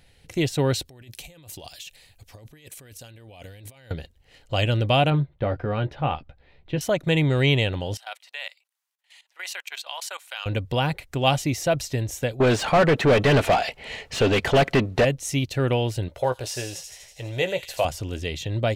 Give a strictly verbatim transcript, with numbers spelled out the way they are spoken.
Ichthyosaurus sported camouflage, appropriate for its underwater environment. Light on the bottom, darker on top, just like many marine animals have today. The researchers also found a black glossy substance that was harder to identify, so they collected dead sea turtles and porpoises and mimicked fossilization by